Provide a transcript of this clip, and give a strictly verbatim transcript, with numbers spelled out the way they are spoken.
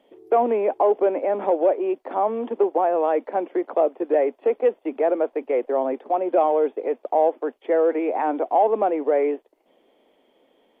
Sony Open in Hawaii. Come to the Waialae Country Club today. Tickets, you get them at the gate. They're only twenty dollars. It's all for charity, and all the money raised